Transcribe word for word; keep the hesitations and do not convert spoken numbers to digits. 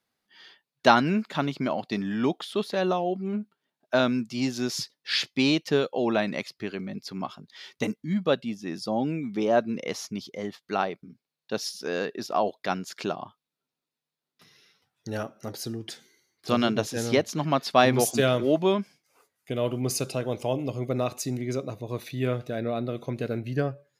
Dann kann ich mir auch den Luxus erlauben, ähm, dieses späte O-Line-Experiment zu machen. Denn über die Saison werden es nicht elf bleiben. Das äh, ist auch ganz klar. Ja, absolut. Sondern das ist jetzt nochmal zwei Wochen ja, Probe. Genau, du musst ja Tyquan Thornton noch irgendwann nachziehen. Wie gesagt, nach Woche vier. Der eine oder andere kommt ja dann wieder.